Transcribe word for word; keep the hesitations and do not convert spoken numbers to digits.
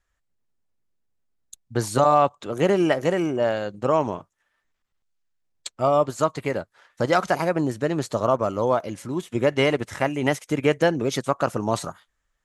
بالظبط، غير ال... غير الدراما. اه بالظبط كده. فدي اكتر حاجه بالنسبه لي مستغربه، اللي هو الفلوس بجد هي اللي بتخلي ناس كتير جدا ما بقتش تفكر في المسرح.